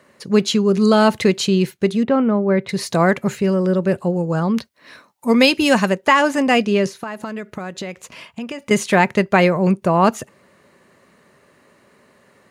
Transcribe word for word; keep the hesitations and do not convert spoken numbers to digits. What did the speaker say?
which you would love to achieve, but you don't know where to start or feel a little bit overwhelmed? Or maybe you have a thousand ideas, five hundred projects, and get distracted by your own thoughts.